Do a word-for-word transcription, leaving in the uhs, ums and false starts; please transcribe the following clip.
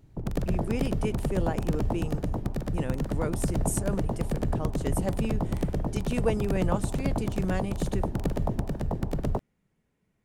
You really did feel like you were being, you know, engrossed in so many different cultures. Have you, did you, when you were in Austria, did you manage to